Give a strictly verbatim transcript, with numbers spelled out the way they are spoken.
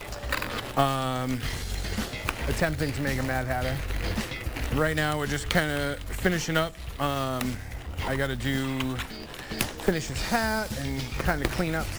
Um, attempting to make a Mad Hatter. Right now we're just kind of finishing up. Um, I got to do finish his hat and kind of clean up